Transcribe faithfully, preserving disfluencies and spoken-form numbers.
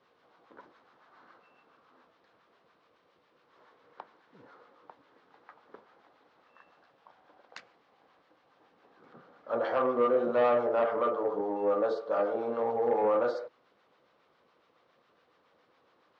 الحمد لله نحمده ونستعينه ونستغفره